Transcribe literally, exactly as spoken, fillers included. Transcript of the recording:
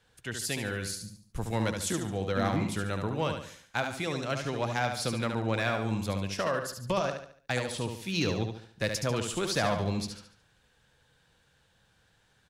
after singers perform at the Super Bowl, their albums are number one. I have a feeling Usher will have some number one albums on the charts, but I also feel that Taylor Swift's albums